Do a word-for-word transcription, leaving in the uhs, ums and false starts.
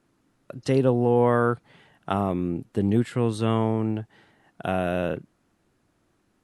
Data Lore, um, the Neutral Zone, uh,